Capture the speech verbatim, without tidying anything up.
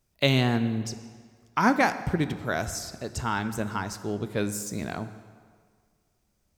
And I got pretty depressed at times in high school because, you know,